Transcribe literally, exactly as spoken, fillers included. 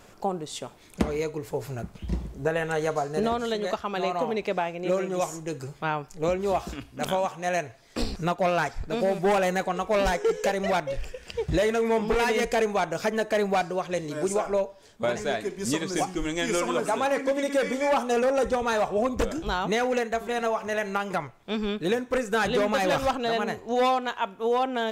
condition. waaw yeggul foofu nag. dalee na yabal ne noonu la ñu ko xamalee communiqué baa ngi nii. loolu ñu wax lu dëgg. waaw loolu ñu wax dafa wax ne leen. na ko laaj. da koo boole ne ko na ko laaj Karim Wade. léegi nag moom bu laajee Karim Wade xaj na Karim Wade wax leen ni bu ñu wax loo. waaw saa yi ñi def seen communiqué ngeen loolu dama ne communiqué bi ñu wax ne loolu la Diomaye wax waxuñ dëgg. waaw neewu leen daf leen a wax ne leen nangam. li leen président Diomaye wax dama ne woo na ab woo na